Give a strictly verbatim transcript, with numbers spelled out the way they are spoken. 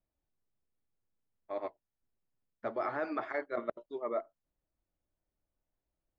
اه. طب اهم حاجه عملتوها بقى؟